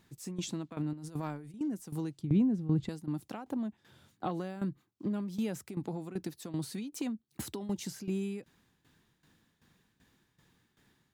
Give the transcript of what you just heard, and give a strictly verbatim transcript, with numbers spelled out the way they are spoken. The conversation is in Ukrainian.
цинічно, напевно, називаю війни. Це великі війни з величезними втратами. Але нам є з ким поговорити в цьому світі, в тому числі